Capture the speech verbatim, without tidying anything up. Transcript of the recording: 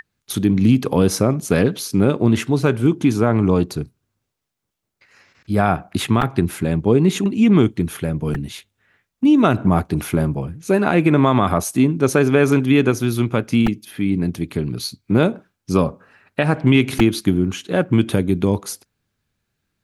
zu dem Lied äußern selbst, ne? Und ich muss halt wirklich sagen, Leute, ja, ich mag den Flamboy nicht und ihr mögt den Flamboy nicht. Niemand mag den Flamboy. Seine eigene Mama hasst ihn. Das heißt, wer sind wir, dass wir Sympathie für ihn entwickeln müssen, ne? So, er hat mir Krebs gewünscht, er hat Mütter gedoxt.